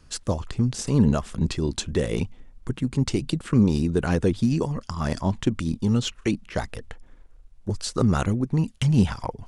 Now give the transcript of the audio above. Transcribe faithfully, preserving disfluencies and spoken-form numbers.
thought him sane enough until today, but you can take it from me that either he or I ought to be in a straitjacket. What's the matter with me anyhow?